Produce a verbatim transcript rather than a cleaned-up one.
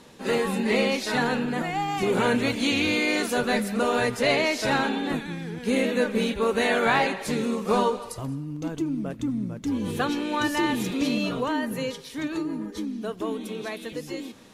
This nation, two hundred years of exploitation. Give the people their right to vote. Someone asked me, was it true? The voting rights of the district.